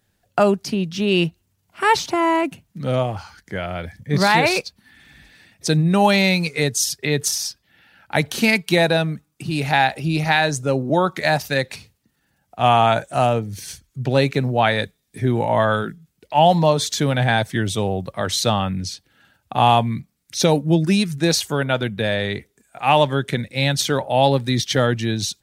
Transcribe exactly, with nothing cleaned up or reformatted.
O T G hashtag. Oh, God. It's right? just, it's annoying. It's, it's, I can't get him. He ha- he has the work ethic uh, of Blake and Wyatt, who are almost two and a half years old, our sons. Um, so we'll leave this for another day. Oliver can answer all of these charges